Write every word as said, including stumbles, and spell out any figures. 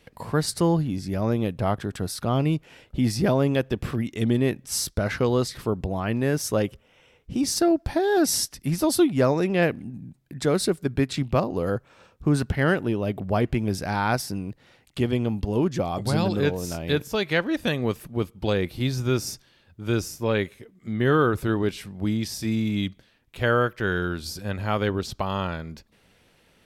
Crystal. He's yelling at Doctor Toscani. He's yelling at the preeminent specialist for blindness. Like, he's so pissed. He's also yelling at Joseph, the bitchy butler, who's apparently like wiping his ass and giving him blowjobs well, in the middle of the night. It's like everything with, with Blake. He's this this like mirror through which we see characters and how they respond.